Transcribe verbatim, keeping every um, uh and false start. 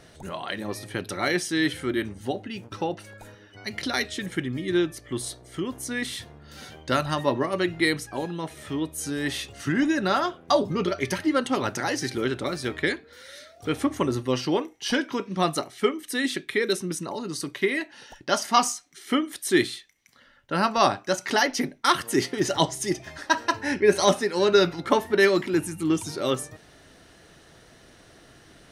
Ja, eine aus dem Pferd dreißig für den Wobbly-Kopf. Ein Kleidchen für die Mädels plus vierzig. Dann haben wir Robin Games auch nochmal vierzig. Flüge, na? Oh, nur drei. Ich dachte, die waren teurer. dreißig, Leute. dreißig, okay. Bei fünfhundert sind wir schon. Schildkrötenpanzer fünfzig. Okay, das ist ein bisschen aus, das ist okay. Das Fass fünfzig. Dann haben wir das Kleidchen achtzig, wie es aussieht. Wie das aussieht ohne Kopfbedeckung. Das sieht so lustig aus.